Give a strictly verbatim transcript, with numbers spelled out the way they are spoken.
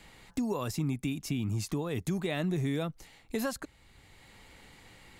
Du har også en idé til en historie, du gerne vil høre, ja, så skal